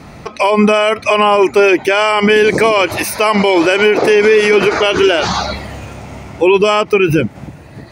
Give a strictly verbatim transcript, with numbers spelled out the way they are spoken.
on dört on altı Kamil Koç İstanbul Demir T V iyi yolculuklar diler. Uludağ Turizm.